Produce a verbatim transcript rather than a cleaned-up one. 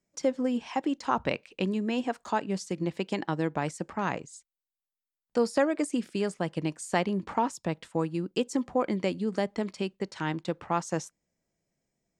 relatively heavy topic, and you may have caught your significant other by surprise. Though surrogacy feels like an exciting prospect for you, it's important that you let them take the time to process